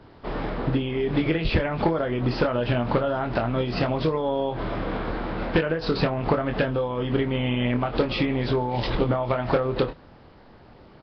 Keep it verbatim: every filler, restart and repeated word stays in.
di, di crescere ancora, che di strada ce n'è ancora tanta. Noi siamo solo, per adesso stiamo ancora mettendo i primi mattoncini su, dobbiamo fare ancora tutto.